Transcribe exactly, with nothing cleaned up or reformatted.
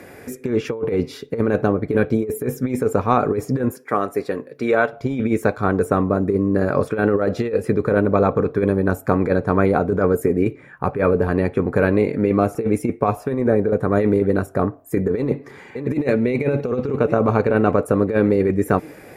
skill shortage එහෙම නැත්නම් අපි කියනවා T S S visa සහ residence transition T R T visa කාණ්ඩ සම්බන්ධයෙන් ඕස්ට්‍රේලියානු රජය සිදු කරන්න බලාපොරොත්තු වෙන වෙනස්කම් ගැන තමයි අද දවසේදී අපි අවධානයක් යොමු කරන්නේ. මේ මාසේ විසිපහ වෙනිදා ඉඳලා තමයි මේ වෙනස්කම් සිද්ධ වෙන්නේ. ඉතින් මේ ගැන තොරතුරු කතා බහ කරන්න අපත් සමග මේ වෙද්දී